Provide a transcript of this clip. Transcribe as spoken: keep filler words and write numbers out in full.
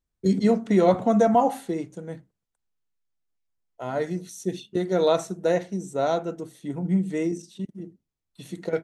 E, e o pior é quando é mal feito, né? Aí você chega lá, você dá risada do filme em vez de, de ficar